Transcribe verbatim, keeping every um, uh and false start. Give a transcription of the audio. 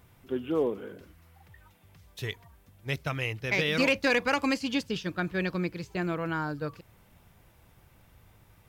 peggiore. Sì, nettamente, è eh, vero. Direttore, però come si gestisce un campione come Cristiano Ronaldo? Che...